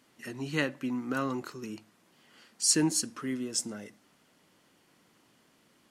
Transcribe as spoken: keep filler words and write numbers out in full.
and he had been melancholy since the previous night.